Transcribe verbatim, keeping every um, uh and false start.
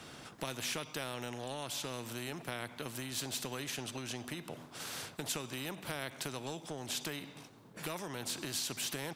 by the shutdown and loss of the impact of these installations losing people. And so the impact to the local and state governments is substantial.